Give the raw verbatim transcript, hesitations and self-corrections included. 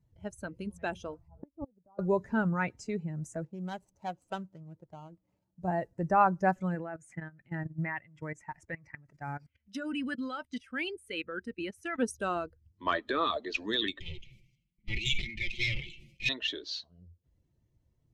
have something special. The dog will come right to him, so he must have something with the dog. But the dog definitely loves him, and Matt enjoys ha- spending time with the dog. Jody would love to train Saber to be a service dog. My dog is really good, but he can get very anxious.